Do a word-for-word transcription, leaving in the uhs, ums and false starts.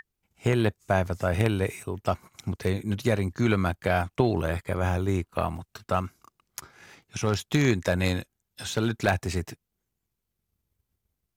hellepäivä tai helleilta, mutta ei nyt järin kylmäkään, tuulee ehkä vähän liikaa, mutta tota, jos olisi tyyntä, niin jos sä nyt lähtisit